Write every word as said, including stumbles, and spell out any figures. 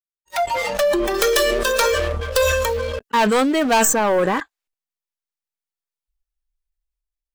¿A dónde vas ahora?